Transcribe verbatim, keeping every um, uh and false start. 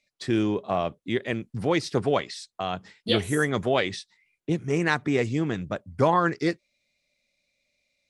to, uh, and voice to voice, uh, yes. you're hearing a voice. It may not be a human, but darn it,